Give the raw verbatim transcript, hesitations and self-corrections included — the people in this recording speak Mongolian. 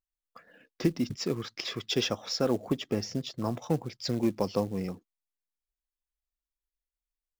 Тэд эцсээ хүртэл шүчээ шавхсаар үхэж байсан ч номхон хүлцсэнгүй болоогүй юм.